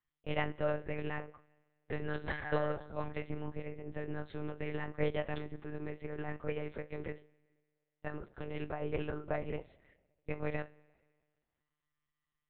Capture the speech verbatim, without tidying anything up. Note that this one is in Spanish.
Eran todos de blanco. Pues nos todos hombres y mujeres, entonces nos fuimos de blanco. Ella también se puso un vestido blanco y ahí fue que empezamos con el baile, los bailes que fueron